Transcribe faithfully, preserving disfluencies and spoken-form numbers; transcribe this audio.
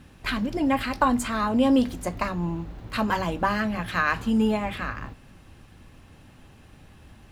ถามนิดนึงนะคะตอนเช้าเนี่ยมีกิจกรรมทำอะไรบ้างอะคะที่เนี่ยค่ะ